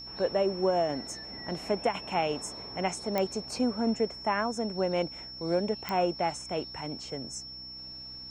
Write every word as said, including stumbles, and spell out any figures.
But they weren't. And for decades, an estimated two hundred thousand women were underpaid their state pensions.